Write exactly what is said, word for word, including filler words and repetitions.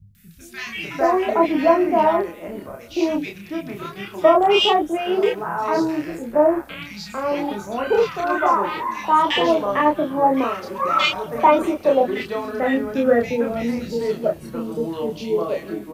Those are the young girls whose colors are green and gold and crystal that sparkling out of her mind. Thank you for listening. Thank you everyone who watched this video.